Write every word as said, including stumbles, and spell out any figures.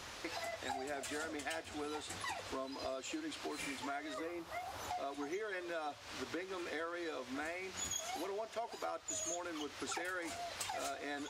And we have Jeremy Hatch with us from uh, Shooting Sports News Magazine. Uh, we're here in uh, the Bingham area of Maine. What I want to talk about this morning with Passeri uh, and